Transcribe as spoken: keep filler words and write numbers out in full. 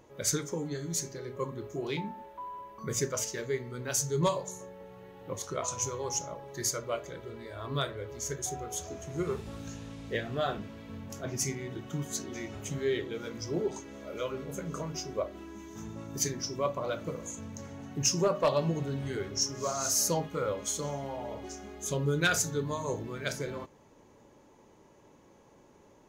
La seule fois où il y a eu, c'était à l'époque de Pourim, mais c'est parce qu'il y avait une menace de mort. Lorsque Achashverosh a ôté sa bague, l'a donné à Haman, il lui a dit « fais de ce peuple ce que tu veux », et Haman a décidé de tous les tuer le même jour, alors ils ont fait une grande chouva. Et c'est une chouva par la peur. Une chouva par amour de Dieu, une chouva sans peur, sans, sans menace de mort, menace d'aller